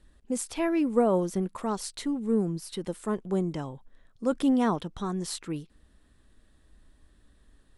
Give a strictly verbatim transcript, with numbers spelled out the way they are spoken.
Miss Terry rose and crossed two rooms to the front window, looking out upon the street.